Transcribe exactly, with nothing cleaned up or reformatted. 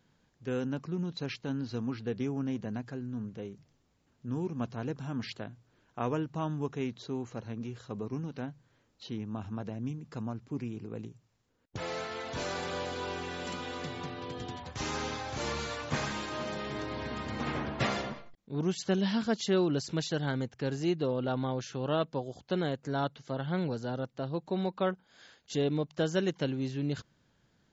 د نقلونو څښتن زموږ د دې اونۍ د نقل نوم دی. نور مطالب هم شته. اول پام وکئ څو فرهنګي خبرونو ته چې محمد امین کمالپوري یې لولي. وروسته له هغه چې ولسمشر حامد کرزي د علماو شورا په غوښتنه اطلاعات او فرهنګ وزارت ته حکم وکړ چې مبتذل تلویزیوني